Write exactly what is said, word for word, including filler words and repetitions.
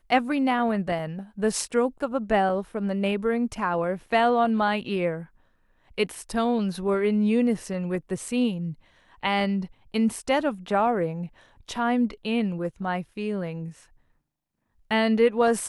Every now and then, the stroke of a bell from the neighboring tower fell on my ear. Its tones were in unison with the scene, and, instead of jarring, chimed in with my feelings. And it was